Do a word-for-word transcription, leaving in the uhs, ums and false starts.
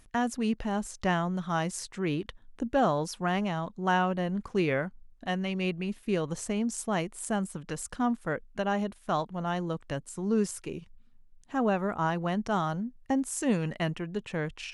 As we passed down the high street, the bells rang out loud and clear, and they made me feel the same slight sense of discomfort that I had felt when I looked at Zaluski. However, I went on, and soon entered the church.